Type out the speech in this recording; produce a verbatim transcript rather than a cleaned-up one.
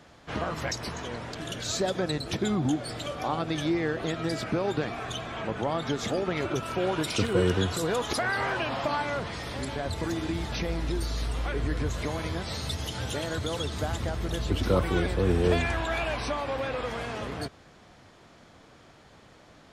Perfect. Seven and two on the year in this building. LeBron just holding it with four to shoot. So he'll turn and fire. We've had three lead changes. If you're just joining us, Vanderbilt is back after missing twenty games. And Reddish all the way to the rim.